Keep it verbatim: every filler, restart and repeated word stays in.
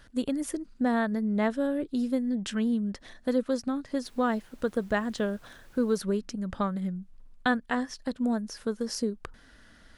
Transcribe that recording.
The innocent man never even dreamed that it was not his wife but the badger who was waiting upon him, and asked at once for the soup.